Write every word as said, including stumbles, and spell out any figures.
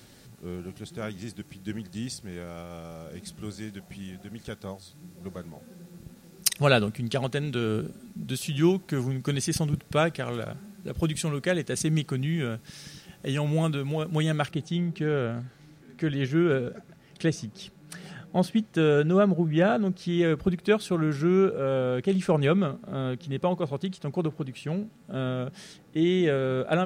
Euh, le cluster existe depuis deux mille dix, mais a explosé depuis deux mille quatorze, globalement. Voilà, donc une quarantaine de, de studios que vous ne connaissez sans doute pas, car la, la production locale est assez méconnue, euh, ayant moins de mo- moyens marketing que, que les jeux euh, classiques. Ensuite, euh, Noam Rubia, donc, qui est producteur sur le jeu euh, Californium, euh, qui n'est pas encore sorti, qui est en cours de production. Euh, et euh, Alain